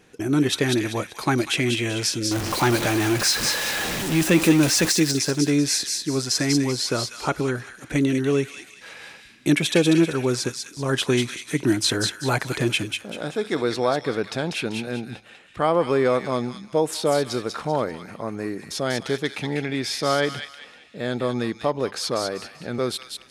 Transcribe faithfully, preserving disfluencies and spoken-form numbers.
an understanding of what climate change is and climate dynamics. Do you think in the sixties and seventies it was the same? Was uh, popular opinion really interested in it, or was it largely ignorance or lack of attention? I think it was lack of attention, and probably on, on both sides of the coin, on the scientific community's side and on the public side. And those